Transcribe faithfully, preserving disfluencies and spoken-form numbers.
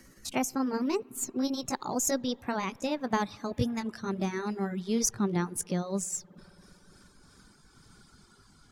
stressful moments, we need to also be proactive about helping them calm down or use calm down skills.